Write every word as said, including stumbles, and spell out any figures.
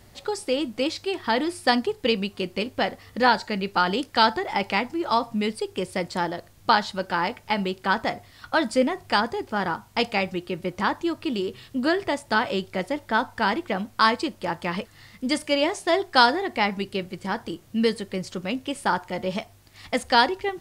से देश के हर उस संगीत प्रेमी के दिल पर राज करने वाले कादर एकेडमी ऑफ म्यूजिक के संचालक पार्श्व गायक एम ए कादर और जिन्नत कादर द्वारा एकेडमी के विद्यार्थियों के लिए गुलदस्ता एक गजल का कार्यक्रम आयोजित किया गया है, जिसके रिहर्सल कादर एकेडमी के विद्यार्थी म्यूजिक इंस्ट्रूमेंट के साथ कर रहे हैं। इस कार्यक्रम